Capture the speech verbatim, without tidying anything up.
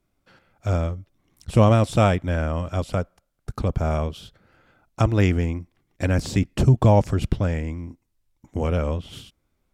Uh, so I'm outside now, outside the clubhouse. I'm leaving, and I see two golfers playing. What else?